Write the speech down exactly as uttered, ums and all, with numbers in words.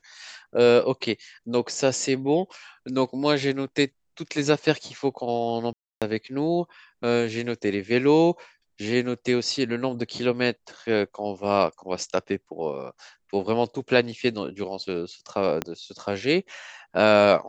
Euh, ok, donc ça c'est bon. Donc moi j'ai noté toutes les affaires qu'il faut qu'on emporte avec nous. Euh, j'ai noté les vélos. J'ai noté aussi le nombre de kilomètres euh, qu'on va, qu'on va se taper pour, euh, pour vraiment tout planifier dans- durant ce, ce tra- de ce trajet. Euh,